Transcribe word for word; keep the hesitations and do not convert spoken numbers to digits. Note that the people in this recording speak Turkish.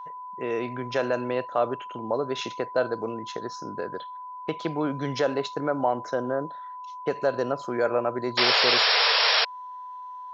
eee, güncellenmeye tabi tutulmalı ve şirketler de bunun içerisindedir. Peki bu güncelleştirme mantığının şirketlerde nasıl uyarlanabileceği sorusu